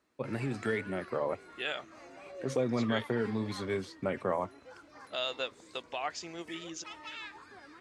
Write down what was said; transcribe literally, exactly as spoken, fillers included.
Well, no, he was great in Nightcrawler. Yeah. It's like one of my favorite movies of his, Nightcrawler. Uh, the the boxing movie he's